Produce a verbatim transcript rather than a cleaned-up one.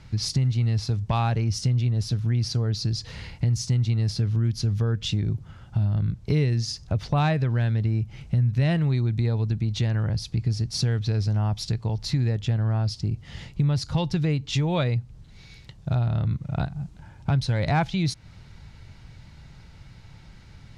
stinginess of body, stinginess of resources, and stinginess of roots of virtue um, is, apply the remedy, and then we would be able to be generous because it serves as an obstacle to that generosity. You must cultivate joy. Um, I, I'm sorry, after you